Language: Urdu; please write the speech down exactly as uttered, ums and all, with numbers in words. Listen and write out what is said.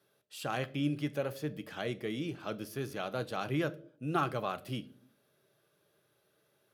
شائقین کی طرف سے دکھائی گئی حد سے زیادہ جارحیت ناگوار تھی۔